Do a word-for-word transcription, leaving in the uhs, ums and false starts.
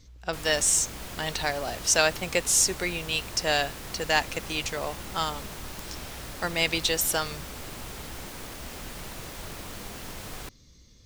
of this my entire life. So I think it's super unique to, to that cathedral. Um, or maybe just some